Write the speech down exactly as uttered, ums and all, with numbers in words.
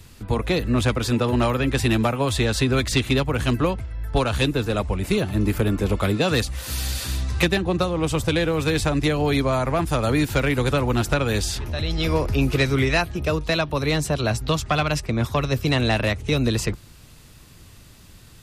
¿Por qué no se ha presentado una orden que, sin embargo, sí ha sido exigida, por ejemplo, por agentes de la policía en diferentes localidades? ¿Qué te han contado los hosteleros de Santiago y Barbanza? David Ferreiro, ¿qué tal? Buenas tardes. ¿Qué tal, Íñigo? Incredulidad y cautela podrían ser las dos palabras que mejor definan la reacción del sector